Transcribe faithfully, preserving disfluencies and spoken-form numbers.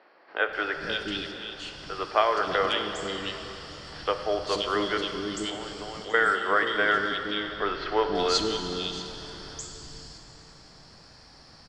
After the catch, there's a powder coating. Stuff holds up real good. Wear is right there where the swivel is.